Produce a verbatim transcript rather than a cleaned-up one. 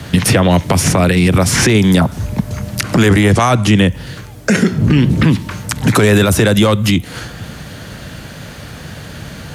iniziamo a passare in rassegna le prime pagine. Il Corriere della Sera di oggi